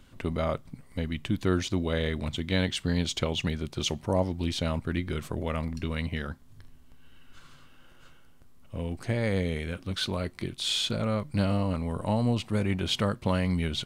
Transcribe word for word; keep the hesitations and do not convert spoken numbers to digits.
to about maybe two-thirds the way. Once again, experience tells me that this will probably sound pretty good for what I'm doing here. Okay, that looks like it's set up now, and we're almost ready to start playing music.